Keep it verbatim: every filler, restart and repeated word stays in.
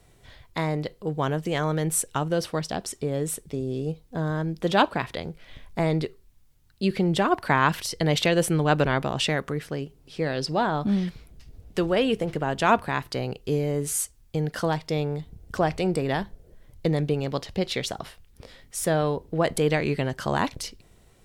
And one of the elements of those four steps is the um, the job crafting. And you can job craft, and I share this in the webinar, but I'll share it briefly here as well. Mm. The way you think about job crafting is in collecting collecting data and then being able to pitch yourself. So what data are you going to collect?